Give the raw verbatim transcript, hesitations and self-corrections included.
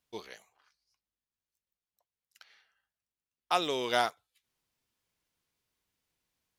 Corremo. Allora,